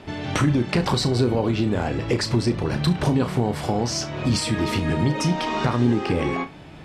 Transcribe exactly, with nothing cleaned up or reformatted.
Plus de quatre cents œuvres originales exposées pour la toute première fois en France, issues des films mythiques, parmi lesquels